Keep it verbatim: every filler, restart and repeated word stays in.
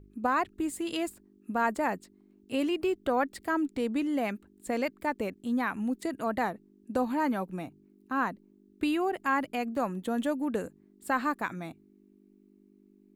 ᱵᱟᱨ pieces Bajaj LED torch ᱠᱟᱢ table lamp ᱥᱮᱞᱮᱫ ᱠᱟᱛᱮᱫ ᱤᱧᱟᱜ ᱢᱩᱪᱟᱹᱫ ᱚᱨᱰᱟᱨ ᱫᱚᱲᱦᱟ ᱧᱚᱜᱢᱮ ᱟᱨ ᱯᱤᱭᱳᱨ ᱟᱨ ᱮᱠᱫᱚᱢ ᱡᱚᱡᱚ ᱜᱩᱰᱟᱹ ᱥᱟᱦᱟ ᱠᱟᱜ ᱢᱮ ᱾